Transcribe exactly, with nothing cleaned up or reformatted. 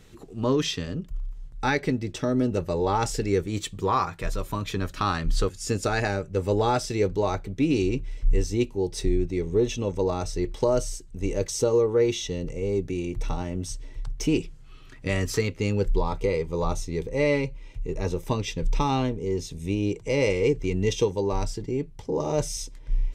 motion, I can determine the velocity of each block as a function of time. So since I have the velocity of block B is equal to the original velocity plus the acceleration A B times t. And same thing with block A. Velocity of A as a function of time is V A, the initial velocity, plus